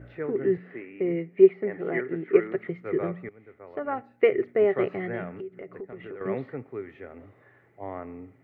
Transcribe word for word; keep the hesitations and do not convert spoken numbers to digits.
øh, virksomheder i efterkrigstiden, så var fællesbagerierne et af konklusionens